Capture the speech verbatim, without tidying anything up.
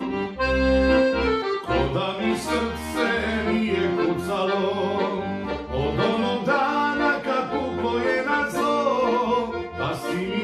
Ko da mi srce nije kucalo od onog dana kad puklo je na zlo, pa si mi